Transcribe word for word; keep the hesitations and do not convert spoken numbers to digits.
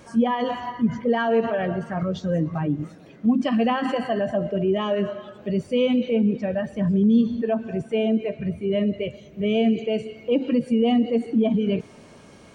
y clave para el desarrollo del país. Muchas gracias a las autoridades presentes, muchas gracias ministros presentes, presidente de entes, expresidentes y exdirectores.